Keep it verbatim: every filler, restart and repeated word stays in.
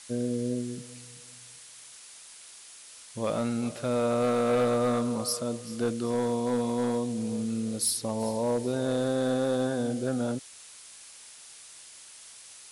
وأنت مسدد للصواب بمن